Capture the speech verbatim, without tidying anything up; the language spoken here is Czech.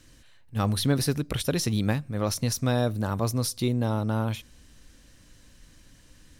No a musíme vysvětlit, proč tady sedíme. My vlastně jsme v návaznosti na náš